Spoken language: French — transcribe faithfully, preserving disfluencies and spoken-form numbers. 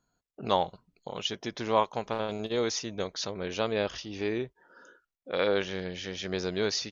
Non, bon, j'étais toujours accompagné aussi, donc ça m'est jamais arrivé. Euh, j'ai j'ai- j'ai mes amis aussi